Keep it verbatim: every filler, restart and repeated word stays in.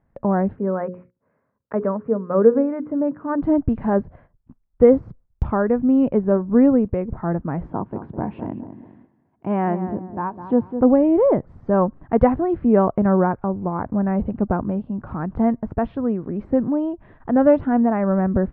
or I feel like I don't feel motivated to make content, because this part of me is a really big part of my self-expression. And that's just the way it is. So I definitely feel in a rut a lot when I think about making content, especially recently. Another time that I remember